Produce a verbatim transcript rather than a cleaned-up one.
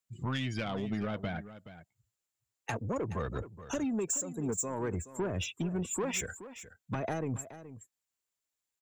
Freeze out. We'll be right back. At Whataburger, how do you make something that's already fresh even fresher? By adding